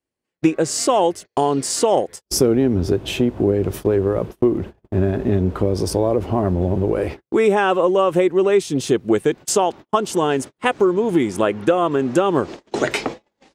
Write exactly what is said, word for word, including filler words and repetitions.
The assault on salt. Sodium is a cheap way to flavor up food and, and cause us a lot of harm along the way. We have a love-hate relationship with it. Salt punchlines pepper movies like Dumb and Dumber. Quick,